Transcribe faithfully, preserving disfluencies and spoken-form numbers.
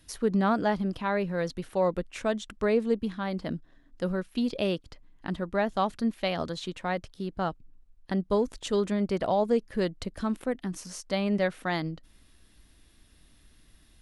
would not let him carry her as before, but trudged bravely behind him, though her feet ached and her breath often failed as she tried to keep up. And both children did all they could to comfort and sustain their friend.